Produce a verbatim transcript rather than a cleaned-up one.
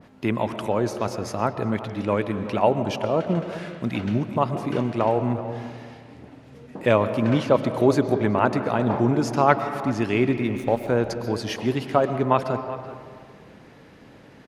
dem auch treu ist, was er sagt. Er möchte die Leute im Glauben bestärken und ihnen Mut machen für ihren Glauben. Er ging nicht auf die große Problematik ein im Bundestag, auf diese Rede, die im Vorfeld große Schwierigkeiten gemacht hat.